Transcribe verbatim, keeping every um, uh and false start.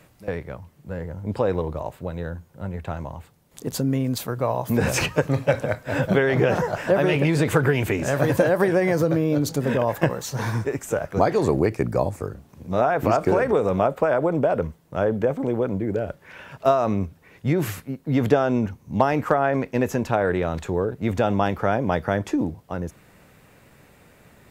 There you go. There you go. You can play a little golf when you're on your time off. It's a means for golf. That's good. Very good. I make music for green fees. Everything, everything is a means to the golf course. Exactly. Michael's a wicked golfer. I've, I've played with him. I've played. I wouldn't bet him. I definitely wouldn't do that. Um, you've you've done Mindcrime in its entirety on tour. You've done Mindcrime, Mindcrime two on its